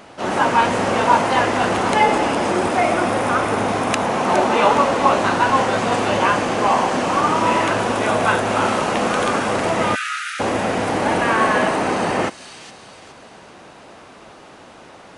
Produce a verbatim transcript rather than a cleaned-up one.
上班时间的话，这样就我们有问过厂，但是我们说有压力过，对呀，没有办法。